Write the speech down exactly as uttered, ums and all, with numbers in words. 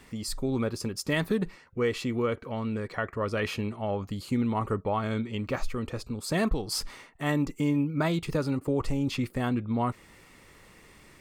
the School of Medicine at Stanford, where she worked on the characterization of the human microbiome in gastrointestinal samples. And in May two thousand fourteen, she founded Micro